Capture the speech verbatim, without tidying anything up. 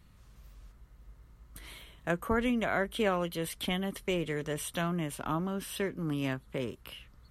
According to archaeologist Kenneth Vader, the stone is almost certainly a fake.